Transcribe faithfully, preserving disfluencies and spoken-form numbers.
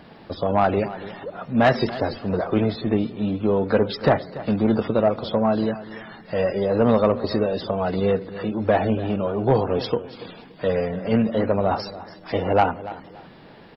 Soomaaliya message-kaas madaxweynaha sida iyo garab istaag in dawladda federaalka Soomaaliya ciidamada qalabka sida Soomaaliyeed ay u baahan yihiin oo ugu horeyso in ciidamadaas ay helaan